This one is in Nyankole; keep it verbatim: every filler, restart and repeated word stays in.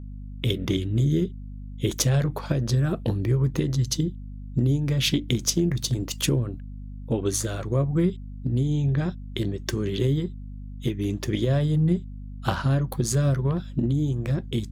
ediini ye, eki arikuhagira omu by'obutegyeki ningashi ekindi kintu kyona, obuzaarwa bwe ninga emiturire ye, ebintu byayine, ahu arikuzaarwa ninga